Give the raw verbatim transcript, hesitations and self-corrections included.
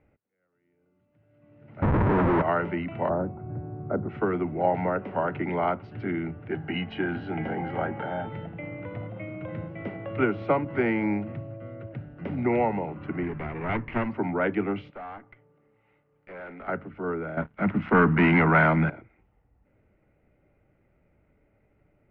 I prefer the R V park. I prefer the Walmart parking lots to the beaches and things like that. There's something normal to me about it. I come from regular stock, and I prefer that. I prefer being around that.